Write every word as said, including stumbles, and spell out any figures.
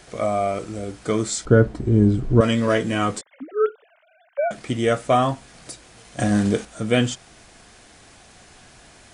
Uh, the Ghost script is running right now to P D F file, and eventually